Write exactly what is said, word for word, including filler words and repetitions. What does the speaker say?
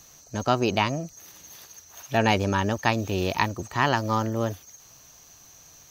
nó có vị đắng. Rau này thì mà nấu canh thì ăn cũng khá là ngon luôn.